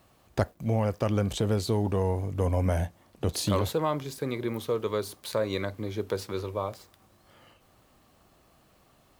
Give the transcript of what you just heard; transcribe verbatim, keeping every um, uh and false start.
tak mu letadlem převezou do, do Nomé, do cíle. Stalo se vám, že jste někdy musel dovést psa jinak, než že pes vezl vás?